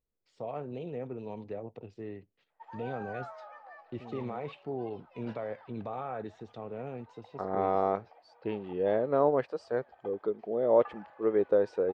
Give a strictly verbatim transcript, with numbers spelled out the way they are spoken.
só, nem lembro o nome dela, para ser bem honesto. E fiquei Uhum. mais, tipo, em bar, em bares, restaurantes, essas coisas. Ah, entendi. É, não, mas tá certo. O Cancún é ótimo pra aproveitar essa